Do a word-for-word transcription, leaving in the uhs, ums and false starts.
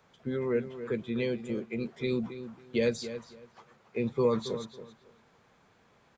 Spirit continued to include jazz influences.